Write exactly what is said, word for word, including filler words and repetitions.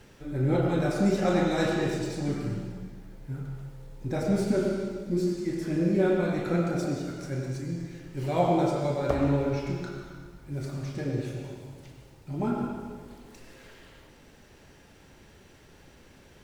Dann hört man, dass nicht alle gleichmäßig zurückgehen. Ja? Und das müsst ihr, müsstet ihr trainieren, weil ihr könnt das nicht Akzente singen. Wir brauchen das aber bei dem neuen Stück, denn das kommt ständig vor. Nochmal?